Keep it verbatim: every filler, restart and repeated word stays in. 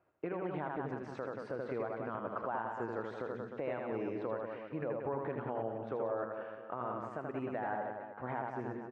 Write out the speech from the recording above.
It only happens in certain socioeconomic classes or certain families or, you know, broken homes or um, somebody that perhaps is